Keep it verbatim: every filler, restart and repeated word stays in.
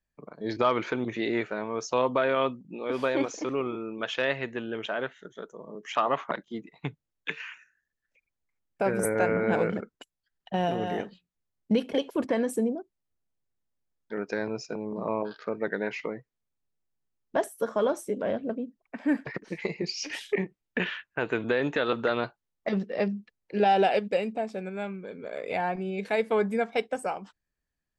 ماليش دعوه بالفيلم فيه ايه، فاهم؟ بس هو بقى يقعد يقعد بقى يمثلوا المشاهد اللي مش عارف، مش هعرفها اكيد يعني. طب استنى هقول آه، لك. قول يلا. آه... ليك ليك فورتانا سينما. روتانا سينما، اه بتفرج عليها شويه. بس خلاص يبقى يلا بينا. ماشي. هتبدأ انت ولا أبدأ انا؟ ابدأ ابدأ لا لا ابدأ انت عشان انا م- م- يعني خايفة اودينا في حتة صعبة.